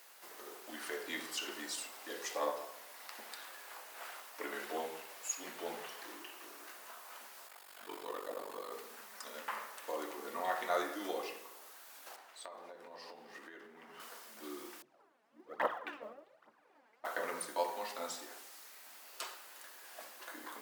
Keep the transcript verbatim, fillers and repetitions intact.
o efetivo de serviço que é prestado. Primeiro ponto. Segundo ponto, doutora Carla Cláudia, não há aqui nada ideológico. Sabe onde é que nós fomos ver muito de à Câmara Municipal de Constância, que